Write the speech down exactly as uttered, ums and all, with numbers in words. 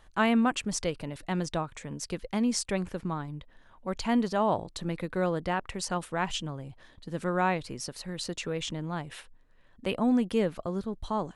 I am much mistaken if Emma's doctrines give any strength of mind, or tend at all to make a girl adapt herself rationally to the varieties of her situation in life. They only give a little polish.